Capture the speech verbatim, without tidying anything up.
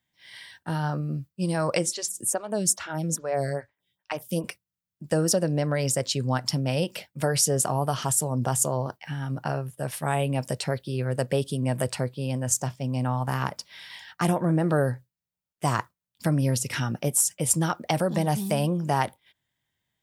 Um, you know, it's just some of those times where I think those are the memories that you want to make versus all the hustle and bustle um, of the frying of the turkey or the baking of the turkey and the stuffing and all that. I don't remember that from years to come. It's it's not ever been mm-hmm. a thing that